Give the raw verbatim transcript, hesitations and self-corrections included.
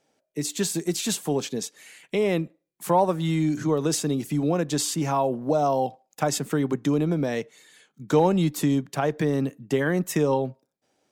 It's just it's just foolishness. And for all of you who are listening, if you want to just see how well Tyson Fury would do in M M A, go on YouTube, type in Darren Till